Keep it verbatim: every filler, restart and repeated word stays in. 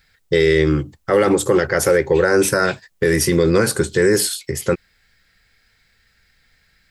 Eh, hablamos con la casa de cobranza, le decimos, no, es que ustedes están